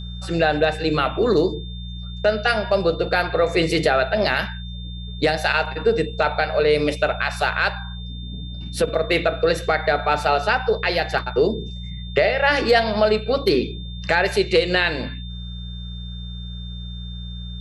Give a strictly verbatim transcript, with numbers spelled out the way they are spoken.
sembilan belas lima puluh tentang pembentukan Provinsi Jawa Tengah yang saat itu ditetapkan oleh Mister Asaad seperti tertulis pada pasal satu ayat satu, daerah yang meliputi karesidenan